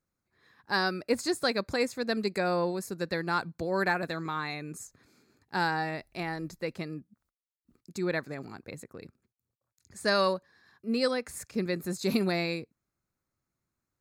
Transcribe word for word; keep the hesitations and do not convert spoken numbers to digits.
Um, it's just like a place for them to go so that they're not bored out of their minds, uh, and they can do whatever they want, basically. So Neelix convinces Janeway